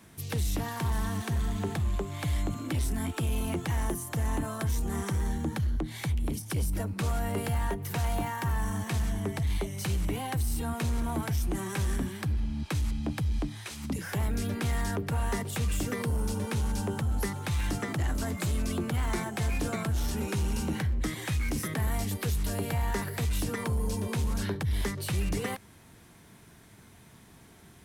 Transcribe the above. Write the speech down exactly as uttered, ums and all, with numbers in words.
Нежно и осторожно, и здесь с тобой я твоя. Тебе все можно. Вдыхай меня по чуть-чуть, доводи меня до дрожи. Ты знаешь то, что я хочу. Тебе